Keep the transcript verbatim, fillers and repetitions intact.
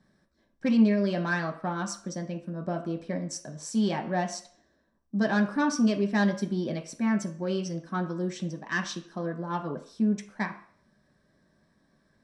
pretty nearly a mile across, presenting from above the appearance of a sea at rest, but on crossing it we found it to be an expanse of waves and convolutions of ashy-colored lava with huge cracks.